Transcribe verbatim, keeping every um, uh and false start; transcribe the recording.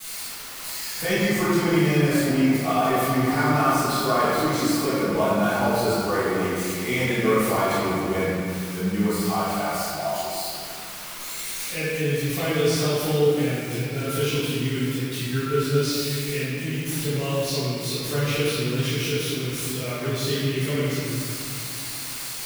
Thank you for tuning in this week. Uh, if you have not subscribed, please just click the button. That helps us greatly, and it notifies you when the newest podcast launches. And, and if you find this helpful and, and beneficial to you and to your business, and you can develop some, some friendships and relationships with uh, real estate media companies